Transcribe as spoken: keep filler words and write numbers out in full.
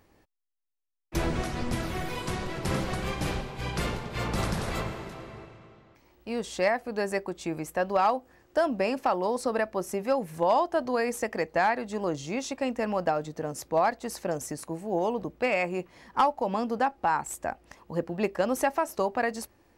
E o chefe do Executivo Estadual também falou sobre a possível volta do ex-secretário de Logística Intermodal de Transportes, Francisco Vuolo, do P R, ao comando da pasta. O republicano se afastou para disputar